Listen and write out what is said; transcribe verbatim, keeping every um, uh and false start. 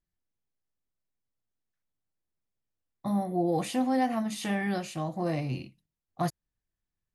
嗯，我是会在他们生日的时候会。